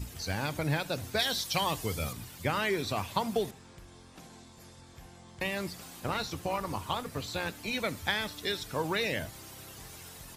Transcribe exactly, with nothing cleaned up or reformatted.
Zapp and had the best talk with him. Guy is a humble fans, and I support him one hundred percent even past his career.